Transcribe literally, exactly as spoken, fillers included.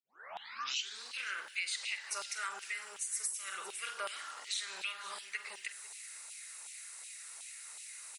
پیش که زاتم بین سه سال اوورده جنرال هندک هندک